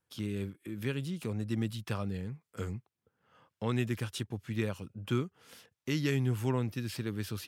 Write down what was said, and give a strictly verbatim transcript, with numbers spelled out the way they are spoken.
qui est véridique. On est des Méditerranéens, un. On est des quartiers populaires, deux. Et il y a une volonté de s'élever socialement.